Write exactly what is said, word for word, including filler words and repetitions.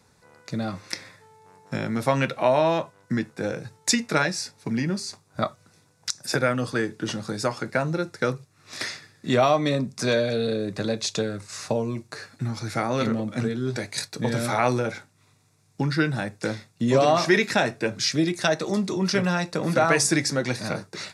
Genau. Äh, wir fangen an mit der Zeitreise von Linus. Ja. Es hat auch noch ein bisschen, du hast noch ein bisschen Sachen geändert, gell? Ja, wir haben äh, in der letzten Folge noch ein bisschen Fehler im April entdeckt. Oder ja. Fehler, Unschönheiten. Ja. Oder Schwierigkeiten. Schwierigkeiten und Unschönheiten. Und Verbesserungsmöglichkeiten. Ja.